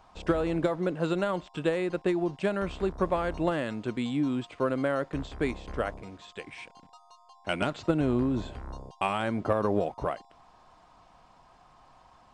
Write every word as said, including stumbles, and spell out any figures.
Australian government has announced today that they will generously provide land to be used for an American space tracking station. And that's the news. I'm Carter Walkwright.